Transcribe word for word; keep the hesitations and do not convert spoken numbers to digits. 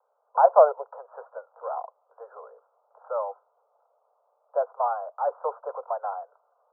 I thought it looked consistent throughout, visually. So, that's my, I still stick with my nine.